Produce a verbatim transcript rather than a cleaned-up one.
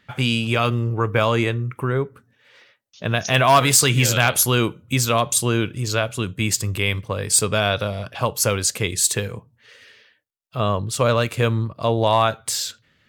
young rebellion group. And and obviously he's yeah. an absolute he's an absolute he's an absolute beast in gameplay, so that uh, helps out his case too. Um, so I like him a lot.